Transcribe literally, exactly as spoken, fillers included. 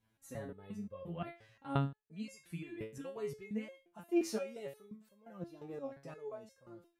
sound amazing, by the way. Um, music for you, has it always been there? I think so, yeah. From, from when I was younger, like, Dad always kind of